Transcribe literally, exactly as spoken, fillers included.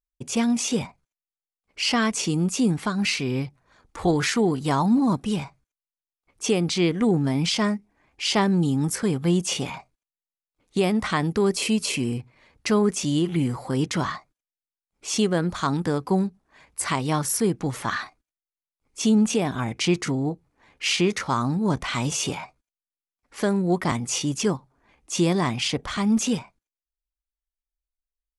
江县。杀秦尽方时，朴树遥莫辨。渐至鹿门山，山明翠微浅。言谈多曲曲，舟楫屡回转。昔闻庞德公，采药岁不返。今见耳之竹，石床卧台险。分无感其旧，结览是攀见。